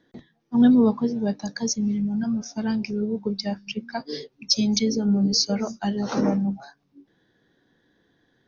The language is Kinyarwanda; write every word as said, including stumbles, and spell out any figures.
Bamwe mu bakozi batakaza imirimo n'amafaranga ibihugu bya Afurika byinjiza mu misoro aragabanuka